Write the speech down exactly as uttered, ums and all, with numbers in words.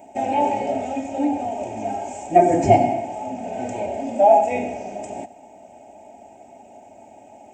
Number ten.